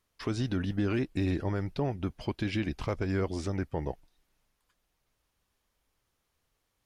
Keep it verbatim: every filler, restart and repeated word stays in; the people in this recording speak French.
choisit de libérer et, en même temps, de protéger les travailleurs indépendants.